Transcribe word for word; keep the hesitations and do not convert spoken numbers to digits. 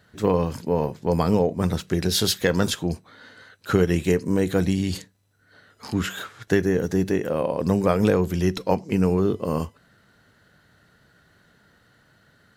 hvor, hvor, hvor mange år man har spillet, så skal man sgu køre det igennem, ikke? Og lige huske det der og det der, og nogle gange laver vi lidt om i noget, og